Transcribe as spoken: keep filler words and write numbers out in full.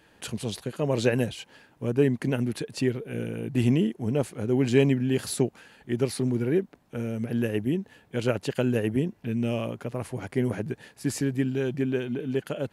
خمسة عشر دقيقه ما رجعناش، وهذا يمكن عنده تاثير ذهني. وهنا هذا هو الجانب اللي خصو يدرسوا المدرب مع اللاعبين، يرجع الثقه للاعبين، لان كتعرفوا كاين واحد السلسله ديال ديال اللقاءات